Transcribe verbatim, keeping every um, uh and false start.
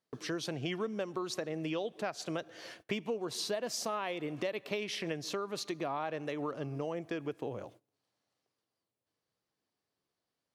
scriptures, and he remembers that in the Old Testament, people were set aside in dedication and service to God, and they were anointed with oil.